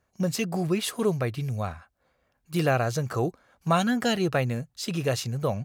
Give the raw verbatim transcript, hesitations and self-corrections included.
मोनसे गुबै श'रुम बायदि नुआ। डिलारआ जोंखौ मानो गारि बायनो सिगिगासिनो दं?